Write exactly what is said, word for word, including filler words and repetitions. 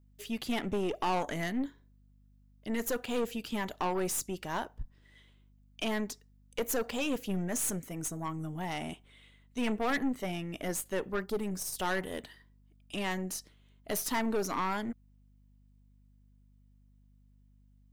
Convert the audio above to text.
if you can't be all in, and it's okay if you can't always speak up, and it's okay if you miss some things along the way. The important thing is that we're getting started, and as time goes on,